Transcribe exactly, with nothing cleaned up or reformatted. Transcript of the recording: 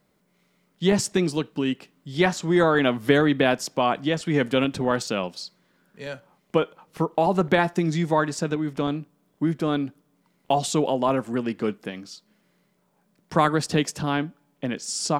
Yes, things look bleak. Yes, we are in a very bad spot. Yes, we have done it to ourselves. Yeah. But for all the bad things you've already said that we've done, we've done also a lot of really good things. Progress takes time, and it sucks.